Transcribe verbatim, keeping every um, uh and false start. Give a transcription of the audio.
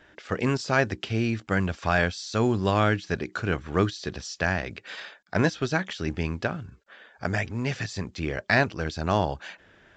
For inside the cave burned a fire so large that it could have roasted a stag, and this was actually being done, a magnificent deer, antlers and all.